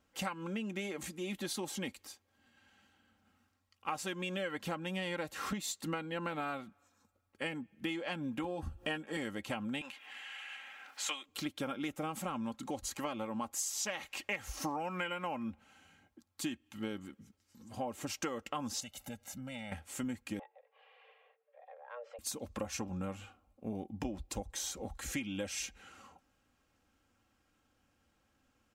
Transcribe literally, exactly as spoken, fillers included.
kamning, det är, det är ju inte så snyggt. Alltså min överkamning är ju rätt schysst, men jag menar en, det är ju ändå en överkamning. Så klickar, letar han fram något gott skvaller om att Zac Efron eller någon typ har förstört ansiktet med för mycket ansiktsoperationer och botox och fillers.